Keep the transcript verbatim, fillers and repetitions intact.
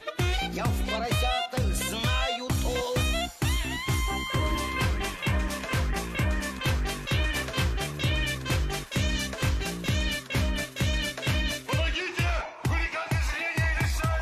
Я в поросятах знаю толк.